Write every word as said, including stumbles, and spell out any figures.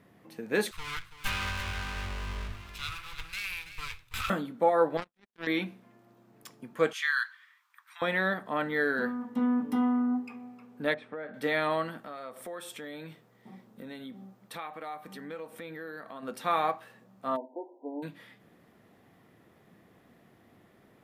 to this chord. I don't know the name, but you bar one, two, three. You put your, your pointer on your next fret down, uh, fourth string, and then you top it off with your middle finger on the top, um, fifth string.